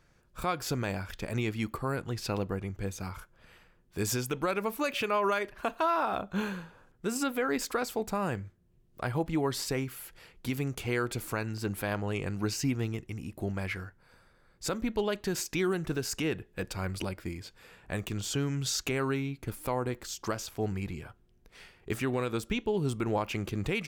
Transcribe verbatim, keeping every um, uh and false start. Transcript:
Chag Sameach to any of you currently celebrating Pesach. This is the bread of affliction, all right. Ha ha! This is a very stressful time. I hope you are safe, giving care to friends and family, and receiving it in equal measure. Some people like to steer into the skid at times like these, and consume scary, cathartic, stressful media. If you're one of those people who's been watching Contagion